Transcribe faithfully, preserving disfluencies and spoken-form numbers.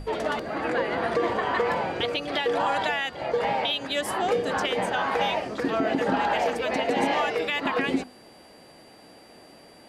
I think that more than being useful to change something or the politicians will change is more to get a country.